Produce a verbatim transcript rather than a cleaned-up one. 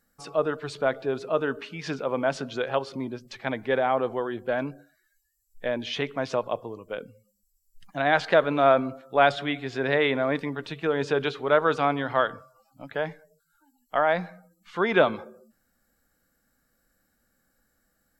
other perspectives, other pieces of a message that helps me to, to kind of get out of where we've been and shake myself up a little bit. And I asked Kevin um, last week, he said, hey, you know, anything particular? He said, just whatever's on your heart. Okay. All right. Freedom.